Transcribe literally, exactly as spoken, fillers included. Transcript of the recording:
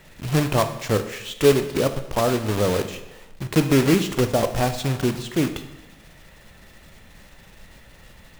Hintock Church stood at the upper part of the village, and could be reached without passing through the street.